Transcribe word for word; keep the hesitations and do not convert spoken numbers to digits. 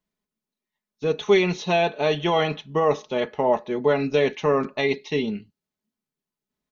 The twins had a joint birthday party when they turned eighteen.